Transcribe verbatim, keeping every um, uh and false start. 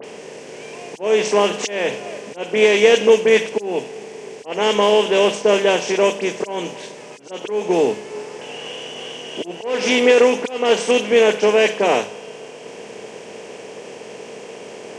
Vojislav će da bije jednu bitku, a nama ovde ostavlja široki front za drugu. U Božjim je rukama sudbina čoveka.